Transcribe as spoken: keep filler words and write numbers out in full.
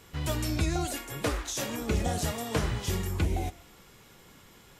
The music puts you in a zone.